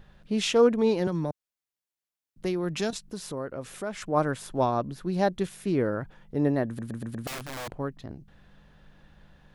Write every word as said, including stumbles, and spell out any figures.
He showed me in a moment. They were just the sort of freshwater swabs we had to fear in an adv- important.